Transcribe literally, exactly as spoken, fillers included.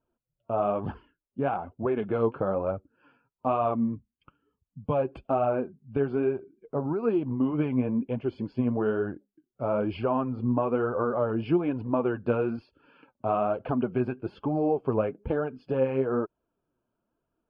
Um, yeah, way to go, Carla. Um, but uh, there's a, a really moving and interesting scene where uh, Jean's mother, or, or Julien's mother, does uh, come to visit the school for like Parents' Day or